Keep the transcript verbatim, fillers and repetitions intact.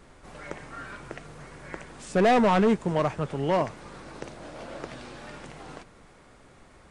السلام عليكم ورحمة الله.